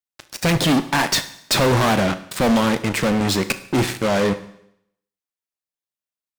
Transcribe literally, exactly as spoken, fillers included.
Thank you at Toehider for my intro music. If I